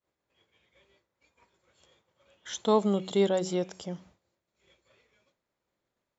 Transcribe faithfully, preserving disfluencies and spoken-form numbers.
что внутри розетки